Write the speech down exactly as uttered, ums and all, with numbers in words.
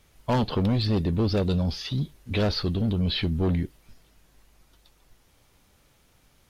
Entre au musée des Beaux-Arts de Nancy grâce aux dons de Monsieur Beaulieu.